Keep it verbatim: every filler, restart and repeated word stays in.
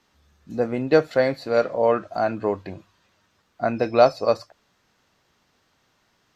The window frames were old and rotting, and the glass was cracked.